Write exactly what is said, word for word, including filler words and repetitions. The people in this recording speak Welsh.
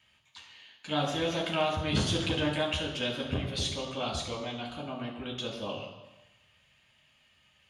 Graddiodd a gradd meistr gydag anrhydedd yn Mhrifysgol Glasgow mewn economeg gwleidyddol.